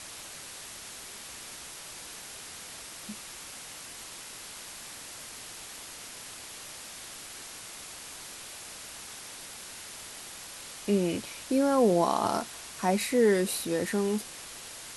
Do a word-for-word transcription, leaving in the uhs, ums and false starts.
嗯，因为我还是学生，